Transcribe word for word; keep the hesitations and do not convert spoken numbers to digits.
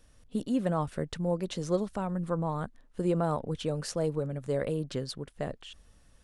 He even offered to mortgage his little farm in Vermont for the amount which young slave women of their ages would fetch.